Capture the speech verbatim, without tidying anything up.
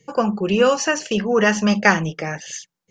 con curiosas figuras mecánicas.